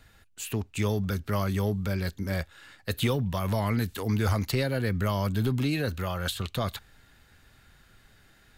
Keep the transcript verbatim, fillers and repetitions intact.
stort jobb, ett bra jobb eller ett, ett jobb bara vanligt. Om du hanterar det bra, då blir det ett bra resultat.